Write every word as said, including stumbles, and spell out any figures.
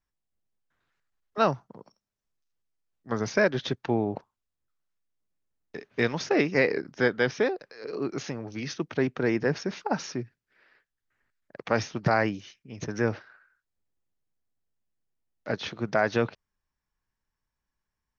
Não, mas é sério, tipo, eu não sei. É, de- deve ser, assim, o visto pra ir pra aí deve ser fácil. Pra estudar aí, entendeu? A dificuldade é o que.